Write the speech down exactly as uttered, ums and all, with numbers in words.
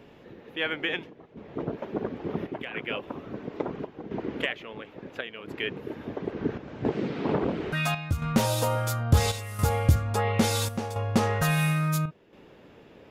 If you haven't been, you gotta go. Cash only. That's how you know it's good.